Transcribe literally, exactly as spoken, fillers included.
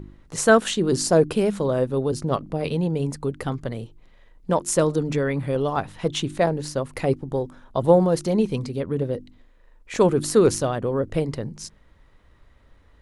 The self she was so careful over was not by any means good company. Not seldom during her life had she found herself capable of almost anything to get rid of it, short of suicide or repentance.